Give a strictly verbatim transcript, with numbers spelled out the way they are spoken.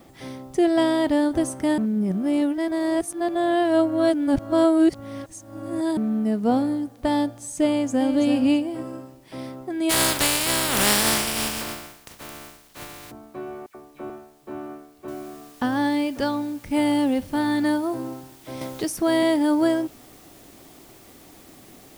to light up the sky, and we're in a snare when the most song a voice that says I'll be here and you'll be alright. I don't care if I know just where I will